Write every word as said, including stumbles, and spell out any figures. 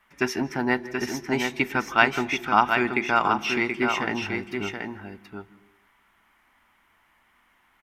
Das Internet ist Internet nicht die Verbreitung strafwürdiger und schädlicher Inhalte.